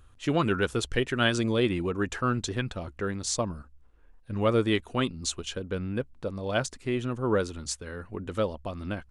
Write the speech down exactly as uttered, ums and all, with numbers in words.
She wondered if this patronizing lady would return to Hintock during the summer, and whether the acquaintance which had been nipped on the last occasion of her residence there would develop on the next.